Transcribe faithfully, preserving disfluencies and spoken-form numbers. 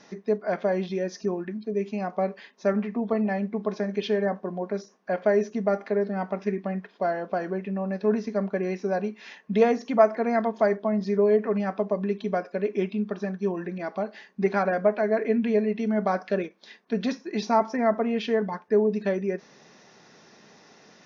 देखते हैं F I D S की होल्डिंग, तो देखिए यहाँ पर बहत्तर पॉइंट नौ दो परसेंट के शेयर यहाँ प्रमोटर्स। एफ आई एस की बात करें तो यहाँ पर तीन पॉइंट पाँच आठ इन्होंने थोड़ी सी कम करी है हिस्सेदारी। डी आई एस की बात करें यहाँ पर पाँच पॉइंट शून्य आठ और यहाँ पर पब्लिक की बात करें अठारह परसेंट की होल्डिंग यहाँ पर दिखा रहा है। बट अगर इन रियलिटी में बात करें तो जिस हिसाब से यहाँ पर ये शेयर भागते हुए दिखाई दिए